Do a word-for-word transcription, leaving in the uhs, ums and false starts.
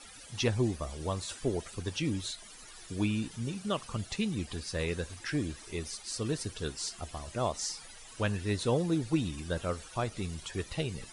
Jehovah once fought for the Jews, we need not continue to say that the truth is solicitous about us, when it is only we that are fighting to attain it.